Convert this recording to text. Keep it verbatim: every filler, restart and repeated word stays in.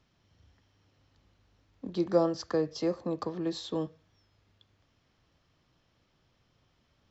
гигантская техника в лесу